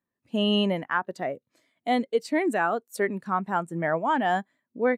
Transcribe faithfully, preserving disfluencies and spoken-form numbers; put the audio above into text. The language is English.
pain, and appetite. And it turns out certain compounds in marijuana work